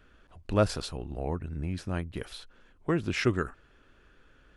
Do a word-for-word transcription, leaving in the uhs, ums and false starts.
Bless us, O Lord, in these thy gifts. Where's the sugar?